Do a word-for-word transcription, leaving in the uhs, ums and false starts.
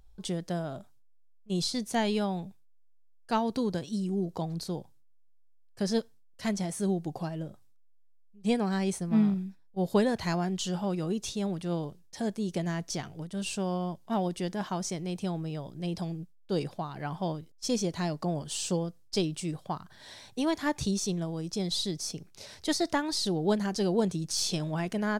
觉得你是在用高度的义务工作，可是看起来似乎不快乐。你听懂他的意思吗？嗯，我回了台湾之后，有一天我就特地跟他讲，我就说哇，我觉得好险那天我们有那通对话，然后谢谢他有跟我说这一句话，因为他提醒了我一件事情，就是当时我问他这个问题前，我还跟他